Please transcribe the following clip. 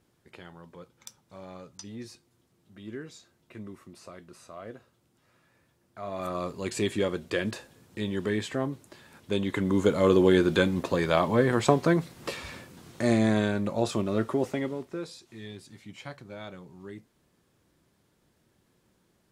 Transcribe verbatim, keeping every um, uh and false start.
the camera, but uh, these beaters can move from side to side. Uh, like say if you have a dent in your bass drum, then you can move it out of the way of the dent and play that way or something. And also another cool thing about this is if you check that out right